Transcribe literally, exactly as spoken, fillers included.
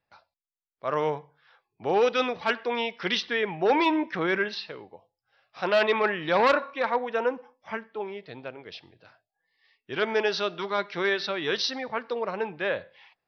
바로 모든 활동이 그리스도의 몸인 교회를 세우고 하나님을 영화롭게 하고자 하는 활동이 된다는 것입니다. 이런 면에서 누가 교회에서 열심히 활동을 하는데